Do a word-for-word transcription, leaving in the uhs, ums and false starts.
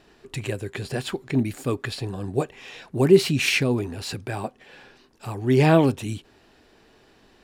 together, because that's what we're going to be focusing on. What what is he showing us about uh, reality